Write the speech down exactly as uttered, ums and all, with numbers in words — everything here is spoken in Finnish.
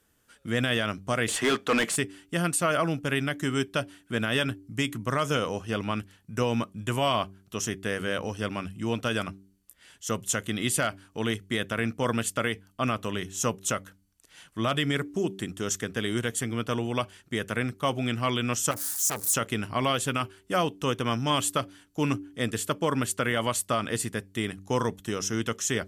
Venäjän Paris Hiltoniksi ja hän sai alun perin näkyvyyttä Venäjän Big Brother-ohjelman Dom dva tosi-T V-ohjelman juontajana. Sobchakin isä oli Pietarin pormestari Anatoli Sobchak. Vladimir Putin työskenteli yhdeksänkymmentäluvulla Pietarin kaupunginhallinnossa Sobchakin alaisena ja auttoi tämän maasta, kun entistä pormestaria vastaan esitettiin korruptiosyytöksiä.